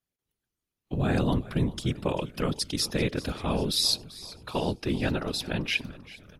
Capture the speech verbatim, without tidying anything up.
While on Prinkipo, Trotsky stayed at a house called the Yanaros Mansion.